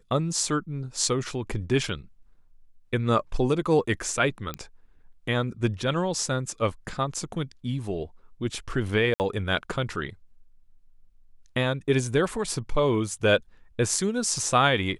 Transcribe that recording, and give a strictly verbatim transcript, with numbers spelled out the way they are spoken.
uncertain social condition, in the political excitement, and the general sense of consequent evil which prevail in that country. And it is therefore supposed that as soon as society